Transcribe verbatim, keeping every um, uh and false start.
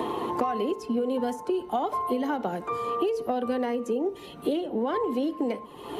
College, University of Allahabad is organizing a one-week